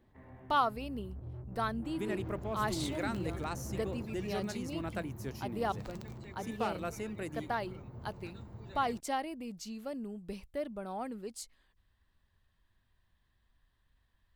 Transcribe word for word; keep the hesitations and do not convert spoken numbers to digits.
ਭਾਵੇ ਨੇ Gandhi viene riproposto un grande classico del giornalismo natalizio cinese. Si parla sempre di ਕਤਾਈ ਅਤੇ ਭਾਈਚਾਰੇ ਦੇ ਜੀਵਨ ਨੂੰ ਬਿਹਤਰ ਬਣਾਉਣ ਵਿੱਚ